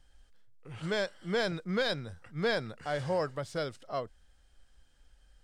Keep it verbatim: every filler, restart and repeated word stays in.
Men, men, men, men I heard myself out.